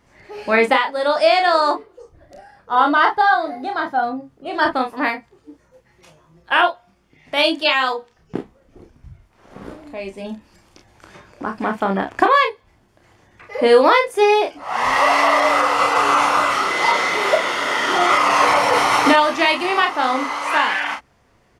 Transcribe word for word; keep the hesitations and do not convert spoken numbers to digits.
Where's that little Iddle? On my phone. Get my phone. Get my phone from her. Oh, thank you. Crazy. Lock my phone up. Come on. Who wants it? No, Dre, give me my phone. Stop.